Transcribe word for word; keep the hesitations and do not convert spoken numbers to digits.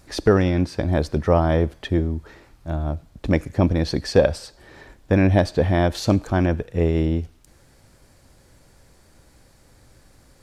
experience and has the drive to, uh, to make the company a success, then it has to have some kind of a